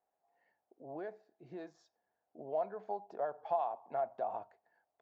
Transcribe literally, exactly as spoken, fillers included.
with his wonderful, or Pop, not Doc,